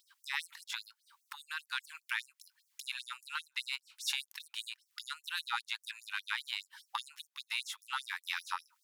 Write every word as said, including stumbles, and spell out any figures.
त्याच पुनर्गठन प्रांत तेलंगाना के क्षेत्र की अंतर्राज्य गणराज्य आंध्र प्रदेश बनाया गया था।